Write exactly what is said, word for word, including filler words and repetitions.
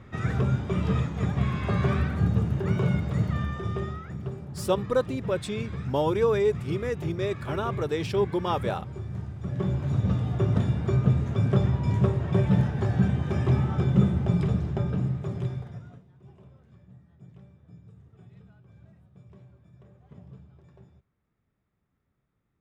સંપ્રતિ પછી, મૌર્યોએ ધીમે ધીમે ઘણા પ્રદેશો ગુમાવ્યા.